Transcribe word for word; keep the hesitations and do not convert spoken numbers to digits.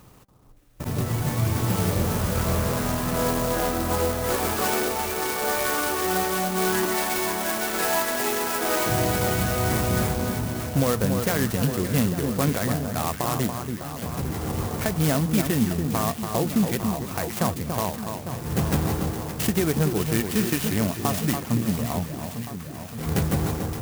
墨尔本假日点酒店有关感染达八例。太平洋地震引发豪兴绝岛海啸警报。世界卫生组织支持使用阿斯利康疫苗。